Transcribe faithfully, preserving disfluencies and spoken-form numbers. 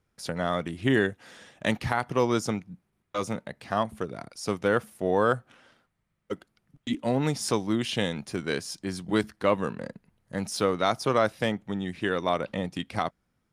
externality here, and capitalism doesn't account for that. So therefore, the only solution to this is with government. And so that's what I think when you hear a lot of anti-capitalist